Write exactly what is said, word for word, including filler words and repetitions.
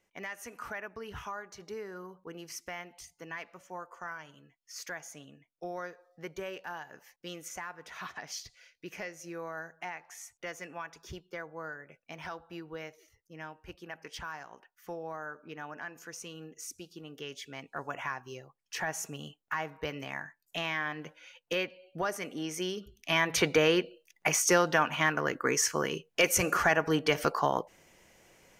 And that's incredibly hard to do when you've spent the night before crying, stressing, or the day of being sabotaged because your ex doesn't want to keep their word and help you with, you know, picking up the child for, you know, an unforeseen speaking engagement or what have you. Trust me, I've been there. And it wasn't easy. And to date, I still don't handle it gracefully. It's incredibly difficult.